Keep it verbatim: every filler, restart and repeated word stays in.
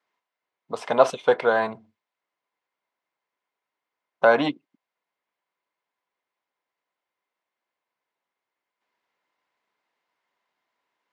بس كان نفس الفكرة يعني. تقريبًا.